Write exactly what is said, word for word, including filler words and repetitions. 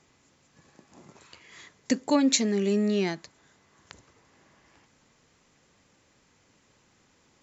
ты кончен или нет